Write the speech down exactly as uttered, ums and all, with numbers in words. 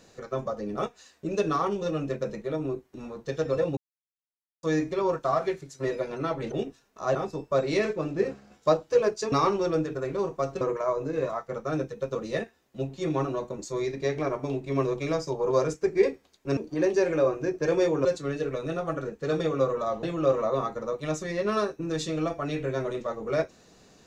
தான் பாத்தீங்கன்னா இந்த நான் முதல்வன் திட்டத்துக்கு திட்டத்தோட இதுக்குள்ள ஒரு டார்கெட் ஃபிக்ஸ் பண்ணியிருக்காங்க என்ன அப்படின்னா அதான் ஸோ பர் இயருக்கு வந்து பத்து லட்சம் நான் முதல்வன் திட்டத்துக்குள்ள ஒரு பத்து லட்சங்களா வந்து ஆக்குறது தான் இந்த திட்டத்தோடைய முக்கியமான நோக்கம். ஸோ இது கேட்கலாம் ரொம்ப முக்கியமானது ஓகேங்களா. ஸோ ஒரு வருஷத்துக்கு இளைஞர்களை வந்து திறமை உள்ள இளைஞர்களை வந்து என்ன பண்றது திறமை உள்ளவர்களாகவும் உள்ளவர்களாகவும் ஆக்குறது ஓகேங்களா. ஸோ என்னென்ன இந்த விஷயங்கள்லாம் பண்ணிட்டு இருக்காங்க அப்படின்னு பார்க்கக்குள்ள